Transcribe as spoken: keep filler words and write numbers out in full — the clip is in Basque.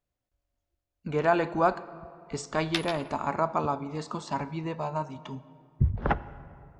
Geralekuak eskailera eta arrapala bidezko sarbide bada ditu.